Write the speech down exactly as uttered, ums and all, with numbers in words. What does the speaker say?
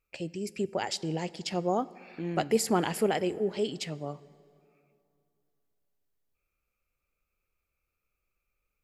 okay, these people actually like each other. Mm. But this one, I feel like they all hate each other.